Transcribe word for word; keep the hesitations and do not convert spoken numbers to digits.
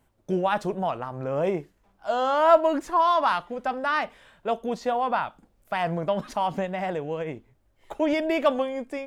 กูว่าชุดหมอลำเลยเออมึงชอบอ่ะกูจำได้แล้วกูเชื่อว่าแบบแฟนมึงต้องชอบแน่ๆเลยเว้ยกูยินดีกับมึงจริง